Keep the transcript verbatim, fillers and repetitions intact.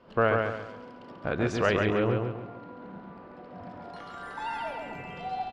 Right. At this rate, you will.